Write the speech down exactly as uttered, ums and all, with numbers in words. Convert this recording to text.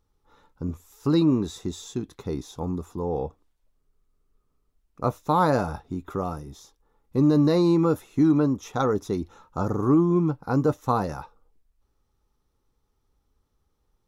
and flings his suitcase on the floor. "A fire," he cries. "In the name of human charity, a room and a fire."